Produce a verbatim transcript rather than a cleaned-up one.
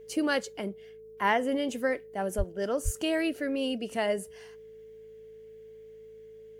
too much. And as an introvert, that was a little scary for me because